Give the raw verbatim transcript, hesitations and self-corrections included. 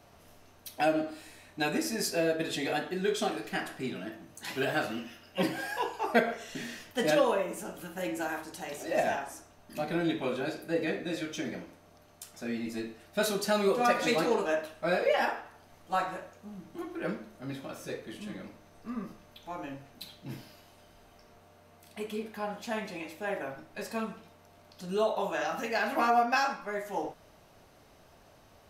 Um, now this is a bit of chicken. It looks like the cat's peed on it, but it hasn't. The yeah. joys of the things I have to taste in yeah. this house. I can only apologise. There you go. There's your chewing gum. So you need to first of all tell me what Do the texture is like. Do I all of it? Uh, yeah. Like it. Mm. I mean, it's quite a thick piece of chewing gum. Mm. I mean, it keeps kind of changing its flavour. It's kind of a lot of it. I think that's why my mouth is very full.